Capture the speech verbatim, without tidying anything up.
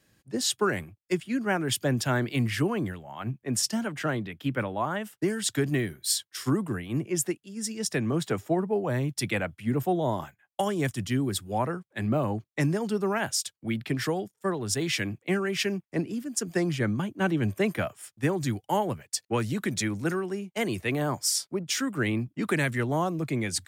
This spring, if you'd rather spend time enjoying your lawn instead of trying to keep it alive, there's good news. TruGreen is the easiest and most affordable way to get a beautiful lawn. All you have to do is water and mow, and they'll do the rest. Weed control, fertilization, aeration, and even some things you might not even think of. They'll do all of it, while you can do literally anything else. With TruGreen, you can have your lawn looking as